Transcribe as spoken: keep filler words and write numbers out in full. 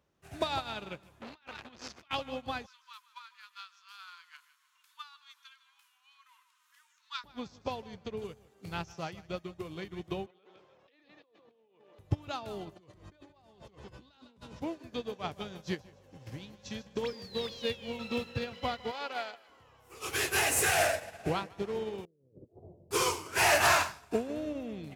Mar, Marcos Paulo, mais uma falha da zaga. O Malo entregou o ouro e o Marcos Paulo entrou na saída do goleiro Douglas. Ele por alto, pelo alto, lá no fundo do barbante. vinte e dois do segundo tempo agora. Fluminense! Quatro. Um.